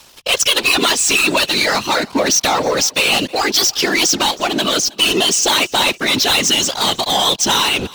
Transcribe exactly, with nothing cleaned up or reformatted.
It's going to be a must-see whether you're a hardcore Star Wars fan or just curious about one of the most famous sci-fi franchises of all time.